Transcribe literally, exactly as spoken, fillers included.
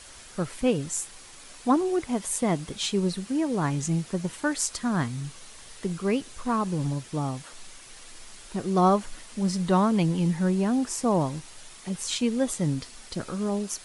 Her face, one would have said that she was realizing for the first time the great problem of love, that love was dawning in her young soul as she listened to Earl's